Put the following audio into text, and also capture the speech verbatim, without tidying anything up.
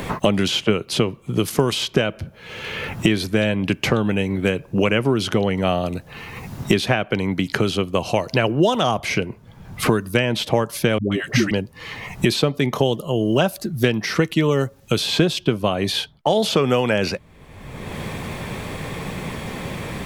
Understood. So the first step is then determining that whatever is going on is happening because of the heart. Now, one option for advanced heart failure treatment is something called a left ventricular assist device, also known as